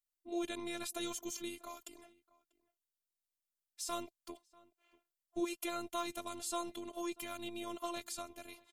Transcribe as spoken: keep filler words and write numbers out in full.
Muiden mielestä joskus liikaakin. Santtu. Huikean taitavan Santun oikea nimi on Aleksanteri,